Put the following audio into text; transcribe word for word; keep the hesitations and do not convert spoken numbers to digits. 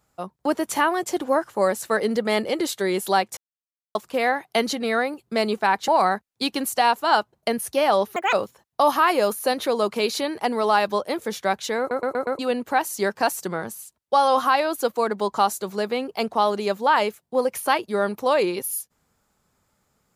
with a talented workforce for in-demand industries like healthcare, engineering, manufacturing, or you can staff up and scale for growth. Ohio's central location and reliable infrastructure you impress your customers, while Ohio's affordable cost of living and quality of life will excite your employees.